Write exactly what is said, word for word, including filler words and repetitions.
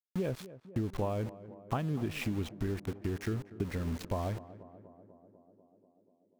Yes, he replied. I knew that she was Birte Kircher, the German spy.